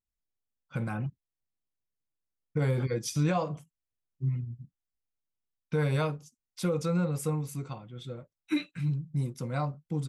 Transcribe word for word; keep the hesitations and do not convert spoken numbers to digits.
很难。对对，其实要，嗯，对，要就真正的深入思考，就是你怎么样布置